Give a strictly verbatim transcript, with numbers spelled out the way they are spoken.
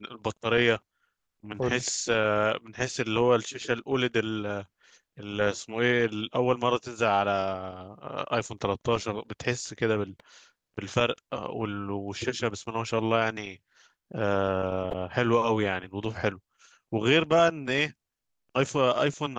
البطارية، من قول لي. حيث آه، من حيث اللي هو الشاشة الأوليد ال- ال- اسمه ايه ال- أول مرة تنزل على آه، ايفون تلتاشر، بتحس كده بال- بالفرق، آه، وال- والشاشة بسم الله ما شاء الله يعني آه، حلوة أوي، يعني الوضوح حلو. وغير بقى ان ايه، ايفون ايفون